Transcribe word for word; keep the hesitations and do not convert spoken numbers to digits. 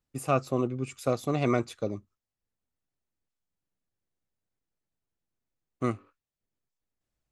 Bir saat sonra, bir buçuk saat sonra hemen çıkalım. Hı.